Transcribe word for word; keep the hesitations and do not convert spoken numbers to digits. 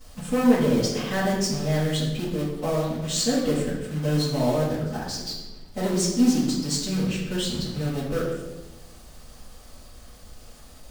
In former days, the habits and manners of people of quality were so different from those of all other classes that it was easy to distinguish persons of noble birth.